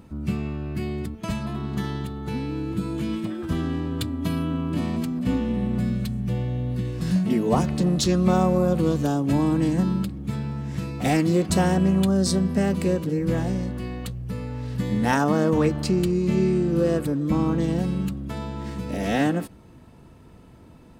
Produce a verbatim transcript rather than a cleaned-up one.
You walked into my world without warning, and your timing was impeccably right. Now I wake to you every morning, and I